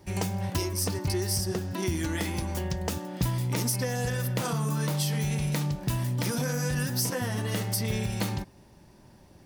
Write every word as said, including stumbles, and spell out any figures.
instant disappearing. Instead of poetry, you heard obscenity.